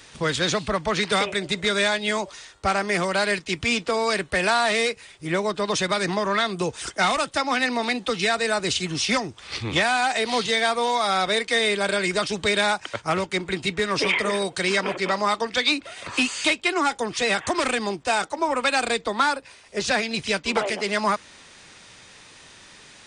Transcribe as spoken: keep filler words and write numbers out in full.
Pues esos propósitos sí. a principio de año para mejorar el tipito, el pelaje, y luego todo se va desmoronando. Ahora estamos en el momento ya de la desilusión. Ya hemos llegado a ver que la realidad supera a lo que en principio nosotros creíamos que íbamos a conseguir. ¿Y qué, qué nos aconseja? ¿Cómo remontar? ¿Cómo volver a retomar esas iniciativas bueno. que teníamos? A...